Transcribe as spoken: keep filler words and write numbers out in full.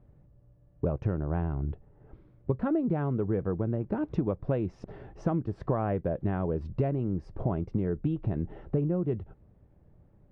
Well, turn around. Well, coming down the river, when they got to a place some describe it now as Denning's Point near Beacon, they noted